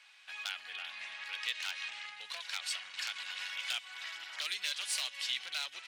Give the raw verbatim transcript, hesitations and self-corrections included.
ตามเวลาในประเทศไทยหัวข้อข่าวสำคัญนะครับเกาหลีเหนือทดสอบขีปนาวุธ